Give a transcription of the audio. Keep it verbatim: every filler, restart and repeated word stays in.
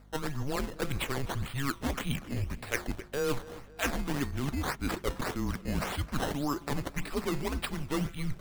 Hello everyone, Evan Charlton here, aka Detective Ev. As you may have noticed, this episode is super short, and it's because I wanted to invite you